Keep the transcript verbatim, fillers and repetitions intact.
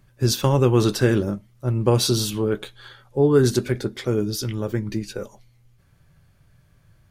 His father was a tailor, and Boss's work always depicted clothes in loving detail.